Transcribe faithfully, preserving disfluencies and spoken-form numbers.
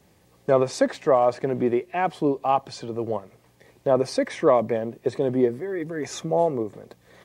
Now the sixth draw is going to be the absolute opposite of the one. Now the sixth draw bend is going to be a very, very small movement.